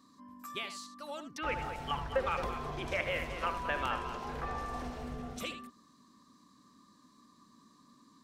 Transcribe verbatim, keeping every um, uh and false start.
Yes, go on, do it. Lock them up. Yes, lock them up. Take